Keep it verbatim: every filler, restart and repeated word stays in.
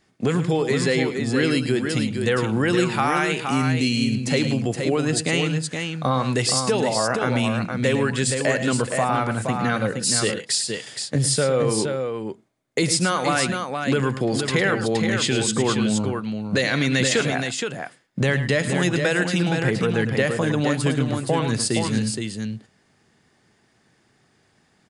Liverpool is a really good team. They're really high in the table before this game. Um, they still are. I mean, they were just at number five, and I think now they're at six. And so it's not like Liverpool's terrible and they should have scored more. They, I mean, they should have. They should have. They're definitely the better team on paper. They're definitely the ones who can perform this season.